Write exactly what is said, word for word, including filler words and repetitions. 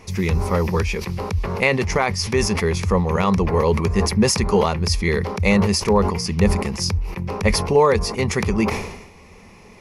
and fire worship, and attracts visitors from around the world with its mystical atmosphere and historical significance. Explore its intricately